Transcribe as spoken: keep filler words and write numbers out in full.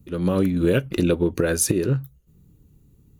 ma oywek i lobo Brazil